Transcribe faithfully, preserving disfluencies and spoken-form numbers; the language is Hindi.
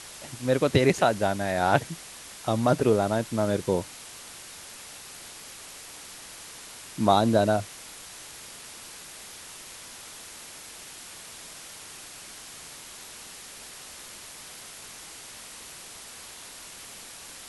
मेरे को तेरे साथ जाना है यार। अब मत रुलाना इतना मेरे को। मान जाना।